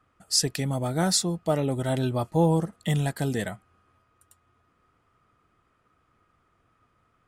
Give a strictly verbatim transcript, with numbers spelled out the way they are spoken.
Se quema bagazo para lograr el vapor en la caldera.